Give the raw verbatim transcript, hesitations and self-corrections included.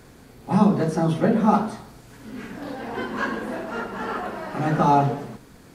Wow, that sounds red hot. And I thought,